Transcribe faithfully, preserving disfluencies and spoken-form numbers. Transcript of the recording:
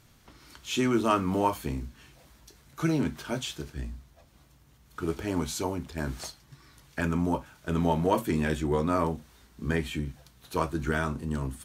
She was on morphine. Couldn't even touch the pain because the pain was so intense. And the more and the more morphine, as you well know, makes you start to drown in your own